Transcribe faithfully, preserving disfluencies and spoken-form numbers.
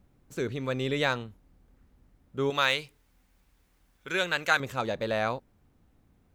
สื่อพิมพ์วันนี้หรือยังรู้ไหมเรื่องนั้นกลายเป็นข่าวใหญ่ไปแล้ว